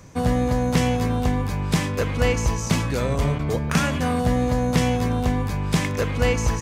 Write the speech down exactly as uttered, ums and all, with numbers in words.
The places you go, well I know the places